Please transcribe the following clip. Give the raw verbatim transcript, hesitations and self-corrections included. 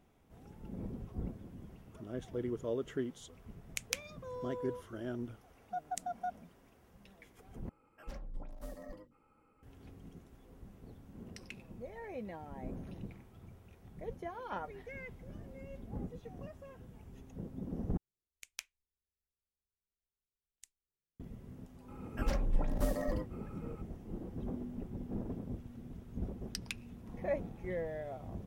A nice lady with all the treats. My good friend. Very nice. Good job. Good girl.